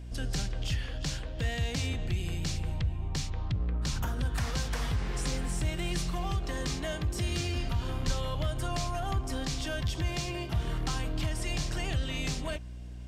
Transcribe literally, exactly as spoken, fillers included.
to touch, baby. I look around since city's cold and empty. No one's around to judge me. I can see clearly when